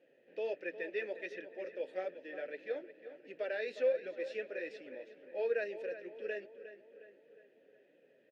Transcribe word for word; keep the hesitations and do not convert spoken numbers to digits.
Todos pretendemos que es el puerto hub de la región y para eso lo que siempre decimos, obras de infraestructura en